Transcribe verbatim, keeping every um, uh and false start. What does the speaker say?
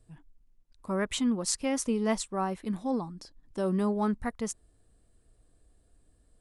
Corruption was scarcely less rife in Holland, though no one practiced